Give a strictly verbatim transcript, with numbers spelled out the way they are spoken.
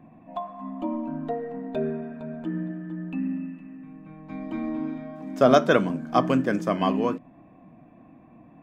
चला तर मग आपण त्यांचा मागोवा